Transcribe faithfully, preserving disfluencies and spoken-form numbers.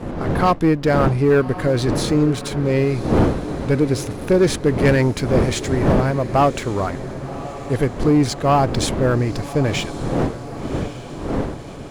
I copy it down here because it seems to me that it is the fittest beginning to the history that I am about to write, if it please God to spare me to finish it.